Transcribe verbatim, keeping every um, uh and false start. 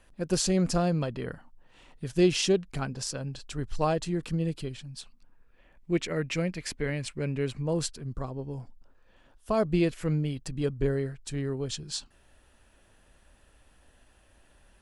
At the same time, my dear, if they should condescend to reply to your communications, which our joint experience renders most improbable, far be it from me to be a barrier to your wishes.